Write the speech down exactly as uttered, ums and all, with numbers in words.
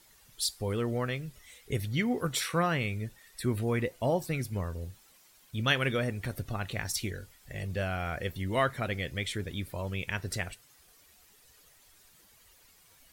spoiler warning, if you are trying to avoid all things Marvel, you might want to go ahead and cut the podcast here. And uh, if you are cutting it, make sure that you follow me at the Taps.